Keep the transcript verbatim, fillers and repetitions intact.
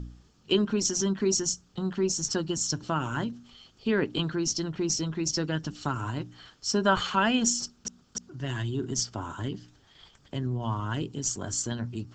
increases, increases, increases till it gets to five. Here it increased, increased, increased till it got to five. So the highest value is five, and y is less than or equal